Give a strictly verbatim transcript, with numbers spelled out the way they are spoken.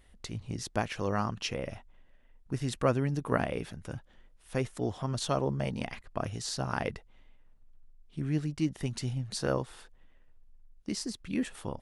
in his bachelor armchair, with his brother in the grave and the faithful homicidal maniac by his side, he really did think to himself, "This is beautiful.